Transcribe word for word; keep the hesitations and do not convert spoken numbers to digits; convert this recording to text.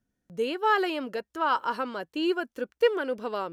देवालयं गत्वा अहम् अतीव तृप्तिम् अनुभवामि।